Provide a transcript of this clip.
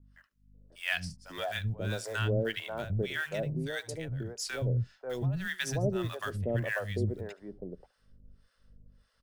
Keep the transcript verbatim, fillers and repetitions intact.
Yes, some yeah, of it was of it not was pretty, not but pretty, we are but getting we through are it getting together. Through it so, together. So we wanted to revisit some of our favorite interviews from the